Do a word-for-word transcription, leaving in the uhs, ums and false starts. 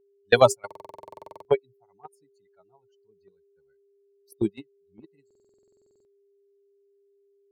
Для вас по информации телеканала «Что делать ТВ». В студии